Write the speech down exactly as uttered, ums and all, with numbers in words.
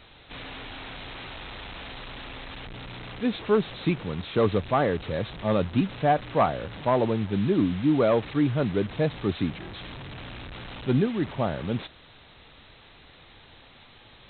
This first sequence shows a fire test on a deep fat fryer following the new U L three hundred test procedures. The new requirements